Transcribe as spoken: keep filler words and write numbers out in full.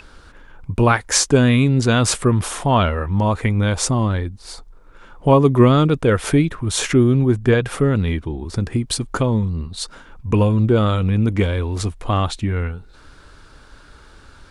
black stains as from fire marking their sides, while the ground at their feet was strewn with dead fir needles and heaps of cones, blown down in the gales of past years.